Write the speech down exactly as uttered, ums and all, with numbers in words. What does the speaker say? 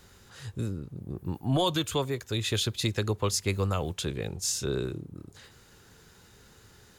młody człowiek to i się szybciej tego polskiego nauczy, więc